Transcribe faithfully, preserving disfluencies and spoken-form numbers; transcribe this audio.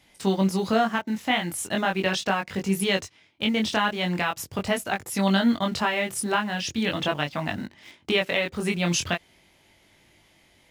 Forensuche hatten Fans immer wieder stark kritisiert. In den Stadien gab es Protestaktionen und teils lange Spielunterbrechungen. D F L-Präsidiumssprecher